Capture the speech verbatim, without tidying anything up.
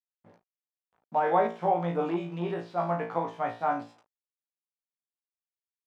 My wife told me the league needed someone to coach my sons